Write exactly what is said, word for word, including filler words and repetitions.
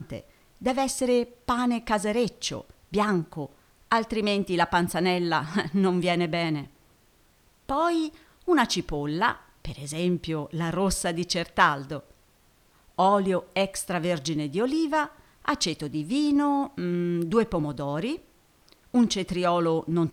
Deve essere pane casereccio, bianco, altrimenti la panzanella non viene bene. Poi una cipolla, per esempio la rossa di Certaldo, olio extravergine di oliva, aceto di vino, mh, due pomodori, un cetriolo non